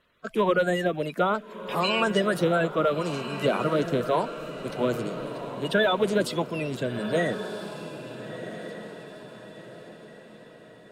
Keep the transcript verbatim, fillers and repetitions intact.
학교 걸어다니다 보니까 방학만 되면 제가 할 거라고는 이제 아르바이트해서 도와드리는 거죠. 저희 아버지가 직업군인이셨는데